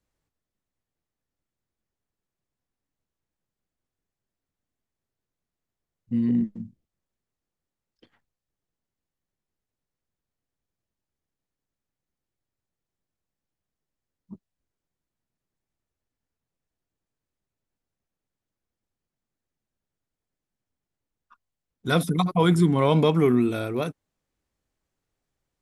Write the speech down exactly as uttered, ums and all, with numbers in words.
مم. لا بصراحة ويجز ومروان بابلو ال- الوقت